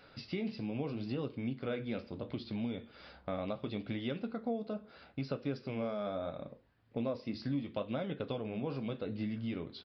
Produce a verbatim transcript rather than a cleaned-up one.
В Стенте мы можем сделать микроагентство. Допустим, мы находим клиента какого-то, и, соответственно, у нас есть люди под нами, которым мы можем это делегировать.